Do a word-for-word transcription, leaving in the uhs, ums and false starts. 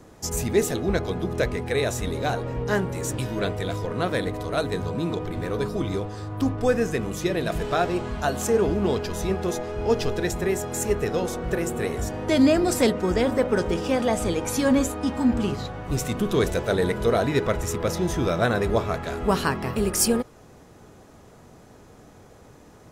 Si ves alguna conducta que creas ilegal antes y durante la jornada electoral del domingo primero de julio, tú puedes denunciar en la FEPADE al cero uno ochocientos, ocho tres tres, siete dos tres tres. Tenemos el poder de proteger las elecciones y cumplir. Instituto Estatal Electoral y de Participación Ciudadana de Oaxaca. Oaxaca. Elecciones.